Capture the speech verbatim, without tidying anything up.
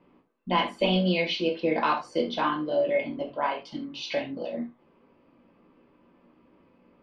That same year, she appeared opposite John Loder in The Brighton Strangler.